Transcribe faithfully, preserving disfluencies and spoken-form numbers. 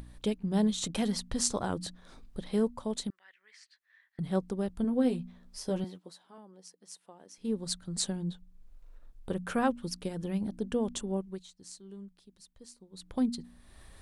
Jack managed to get his pistol out, but Hale caught him by the wrist and held the weapon away so that it was harmless as far as he was concerned. But a crowd was gathering at the door toward which the saloon keeper's pistol was pointed.